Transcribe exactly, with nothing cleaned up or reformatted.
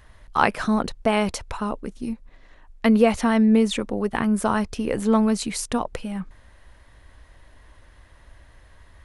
I can't bear to part with you, and yet I am miserable with anxiety as long as you stop here.